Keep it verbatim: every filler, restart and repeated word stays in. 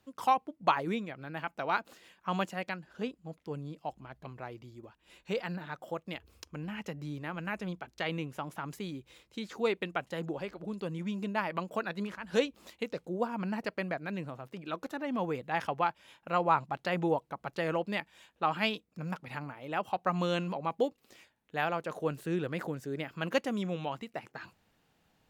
เคาะปุ๊บบายวิ่งแบบนั้นนะครับแต่ว่าเอามาใช้กันเฮ้ยงบตัวนี้ออกมากำไรดีว่ะเฮ้ยอนาคตเนี่ยมันน่าจะดีนะมันน่าจะมีปัจจัยหนึ่ง สอง สาม สี่ที่ช่วยเป็นปัจจัยบวกให้กับหุ้นตัวนี้วิ่งขึ้นได้บางคนอาจจะมีคาดเฮ้ยเฮ้ยแต่กูว่ามันน่าจะเป็นแบบนั้นหนึ่ง สอง สาม สี่เราก็จะได้มาเวทได้ครับว่าระหว่างปัจจัยบวกกับปัจจัยลบเนี่ยเราให้น้ำหนักไปทางไหนแล้วพอประเมินออกมาปุ๊บแล้วเราจะควรซื้อหรือไม่ควรซื้อเนี่ยมันก็จะมีมุมมองที่แตกต่าง